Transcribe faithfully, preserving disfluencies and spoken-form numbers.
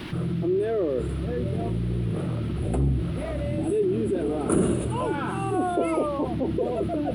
Come narrower. There you go. I didn't use that rock. Oh! Oh!